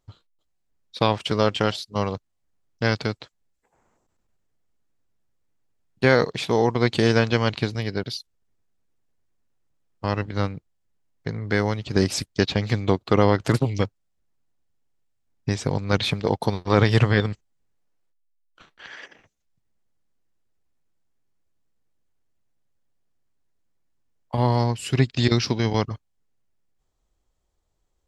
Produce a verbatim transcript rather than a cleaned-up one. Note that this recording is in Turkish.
Sahafçılar Çarşısı'nın orada. Evet, evet. Ya işte oradaki eğlence merkezine gideriz. Harbiden benim B on ikide eksik. Geçen gün doktora baktırdım da. Neyse, onları şimdi o konulara girmeyelim. Aa, sürekli yağış oluyor bu ara.